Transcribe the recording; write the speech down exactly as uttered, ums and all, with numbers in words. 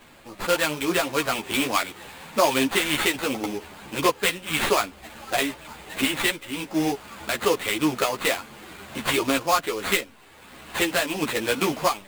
车辆流量非常频繁，那我们建议县政府能够编预算来评先评估来做铁路高架，以及我们花九线现在目前的路况